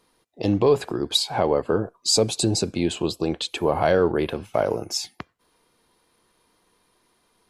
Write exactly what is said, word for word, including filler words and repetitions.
In both groups, however, substance abuse was linked to a higher rate of violence.